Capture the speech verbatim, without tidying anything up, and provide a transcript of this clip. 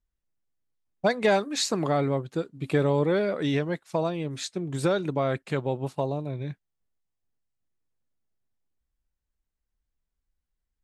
Ben gelmiştim galiba bir, te- bir kere oraya yemek falan yemiştim. Güzeldi bayağı kebabı falan hani.